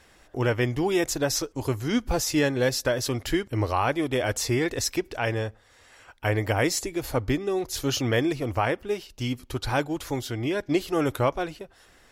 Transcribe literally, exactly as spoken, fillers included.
Oder wenn du jetzt das Revue passieren lässt, da ist so ein Typ im Radio, der erzählt, es gibt eine, eine geistige Verbindung zwischen männlich und weiblich, die total gut funktioniert, nicht nur eine körperliche.